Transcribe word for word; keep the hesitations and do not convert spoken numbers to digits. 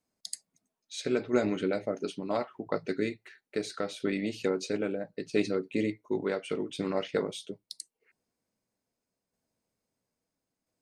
Selle tulemusel ähvardas monarh hukata kõik, kes kas või vihjavad sellele, et seisavad kiriku või absoluutse monarhia vastu.